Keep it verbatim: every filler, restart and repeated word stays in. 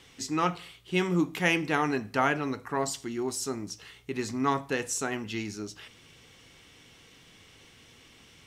It's not him who came down and died on the cross for your sins. It is not that same Jesus.